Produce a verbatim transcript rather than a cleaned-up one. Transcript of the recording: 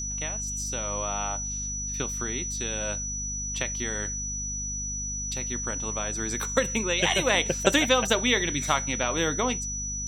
podcast. So uh, feel free to check your check your parental advisories accordingly. Anyway, the three films that we are going to be talking about, we are going to